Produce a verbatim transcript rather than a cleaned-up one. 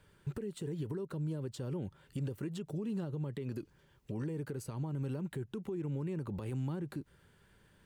டெம்பரேச்சரை எவ்வளோ கம்மியா வச்சாலும் இந்த ஃப்ரிட்ஜ் கூலிங் ஆக மாட்டேங்குது. உள்ள இருக்கிற சாமானம் எல்லாம் கெட்டு போயிருமோன்னு எனக்கு பயமா இருக்கு.